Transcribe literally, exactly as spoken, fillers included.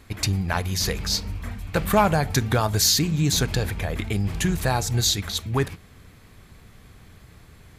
nineteen ninety-six. The product got the C E certificate in two thousand six with